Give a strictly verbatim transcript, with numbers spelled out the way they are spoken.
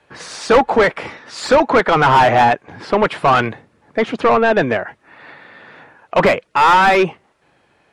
So quick, so quick on the hi-hat. So much fun. Thanks for throwing that in there. Okay, I